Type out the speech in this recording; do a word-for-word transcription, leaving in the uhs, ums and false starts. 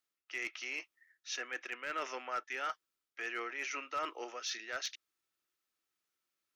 και εκεί, σε μετρημένα δωμάτια, περιορίζονταν ο βασιλιάς